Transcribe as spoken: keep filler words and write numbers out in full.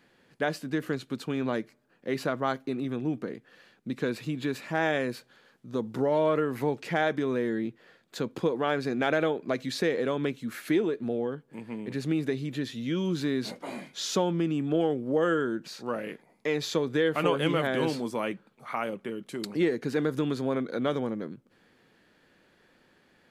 That's the difference between like A$AP Rocky and even Lupe, because he just has the broader vocabulary to put rhymes in. Now that don't, like you said, it don't make you feel it more. Mm-hmm. It just means that he just uses so many more words. Right. And so therefore, I know M F has, Doom was like high up there too. Yeah, because M F Doom is one of, another one of them.